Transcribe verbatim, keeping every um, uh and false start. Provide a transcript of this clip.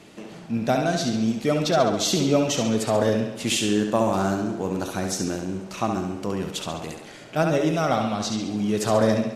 唔单单是年长者有信仰上的操练，其实包含我们的孩子们，他们都有操练。咱的囡仔人嘛是有伊的操练。